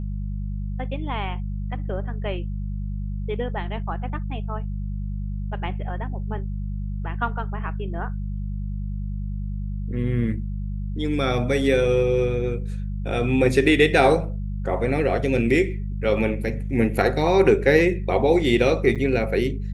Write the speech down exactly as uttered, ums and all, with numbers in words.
đó chính là cánh cửa thần kỳ sẽ đưa bạn ra khỏi cái đất này thôi, và bạn sẽ ở đó một mình, bạn không cần phải học gì nữa. Ừ. Nhưng mà bây giờ à, mình sẽ đi đến đâu? Cậu phải nói rõ cho mình biết, rồi mình phải mình phải có được cái bảo bối gì đó, kiểu như là phải